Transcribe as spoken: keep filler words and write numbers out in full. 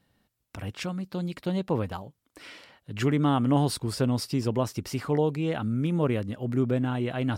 Prečo mi to nikto nepovedal? Julie má mnoho skúseností z oblasti psychológie a mimoriadne obľúbená je aj na